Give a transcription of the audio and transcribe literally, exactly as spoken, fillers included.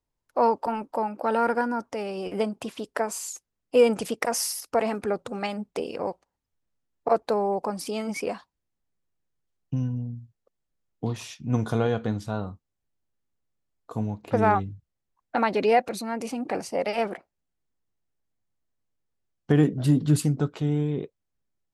¿O con, con cuál órgano te identificas? ¿Identificas, por ejemplo, tu mente o, o tu conciencia? Mm, ush, nunca lo había pensado. Como Pues la, que... la mayoría de personas dicen que el cerebro. Pero yo, yo siento que